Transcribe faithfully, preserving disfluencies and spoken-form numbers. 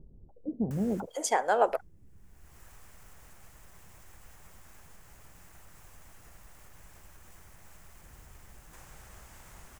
之前的了吧？年前的了吧？